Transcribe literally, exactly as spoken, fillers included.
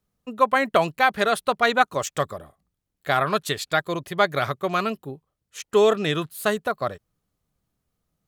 ଙ୍କ ପାଇଁ ଟଙ୍କା ଫେରସ୍ତ ପାଇବା କଷ୍ଟକର, କାରଣ ଚେଷ୍ଟା କରୁଥିବା ଗ୍ରାହକମାନଙ୍କୁ ଷ୍ଟୋର ନିରୁତ୍ସାହିତ କରେ।